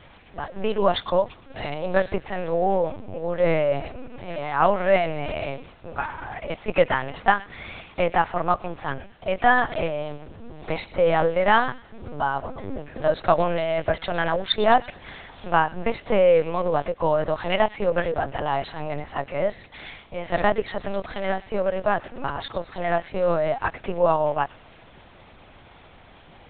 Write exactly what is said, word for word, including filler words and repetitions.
ba, diru asko e, inbertitzen dugu gure e, aurren e, ba, heziketan, ezta? Eta formakuntzan. Eta e, beste aldera, ba, bueno, dauzkagun e, pertsona nagusiak, ba, beste modu bateko edo generazio berri bat dela esan genezak, ez? E, zergatik esaten dut generazio berri bat, ba, askoz generazio e, aktiboago bat.